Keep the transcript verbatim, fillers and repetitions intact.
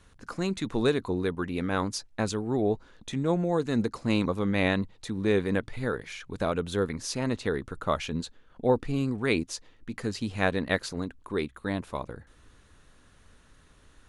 The claim to political liberty amounts, as a rule, to no more than the claim of a man to live in a parish without observing sanitary precautions or paying rates because he had an excellent great-grandfather.